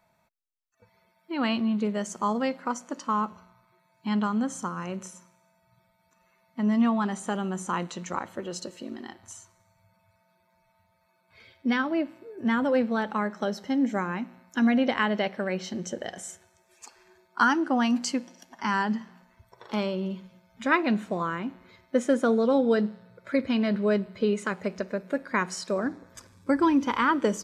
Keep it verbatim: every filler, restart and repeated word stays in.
Anyway, and you do this all the way across the top and on the sides. And then you'll want to set them aside to dry for just a few minutes. Now, we've, now that we've let our clothespin dry, I'm ready to add a decoration to this. I'm going to add a dragonfly. This is a little wood, pre-painted wood piece I picked up at the craft store. We're going to add this